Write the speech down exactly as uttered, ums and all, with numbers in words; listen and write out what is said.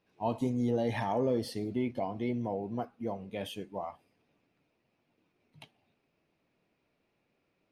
我建議你考慮少啲講啲冇乜用嘅說話